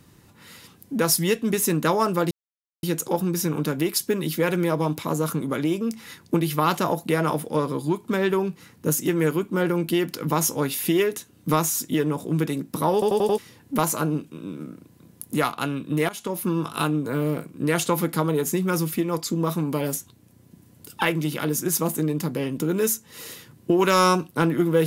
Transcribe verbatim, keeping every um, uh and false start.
Das wird ein bisschen dauern, weil ich jetzt auch ein bisschen unterwegs bin. Ich werde mir aber ein paar Sachen überlegen und ich warte auch gerne auf eure Rückmeldung, dass ihr mir Rückmeldung gebt, was euch fehlt, was ihr noch unbedingt braucht, was an, ja, an Nährstoffen, an äh, Nährstoffe kann man jetzt nicht mehr so viel noch zumachen, weil das eigentlich alles ist, was in den Tabellen drin ist, oder an irgendwelche